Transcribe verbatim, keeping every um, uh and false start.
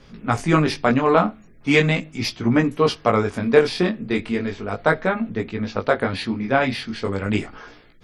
nación española tiene instrumentos para defenderse de quienes la atacan, de quienes atacan su unidad y su soberanía.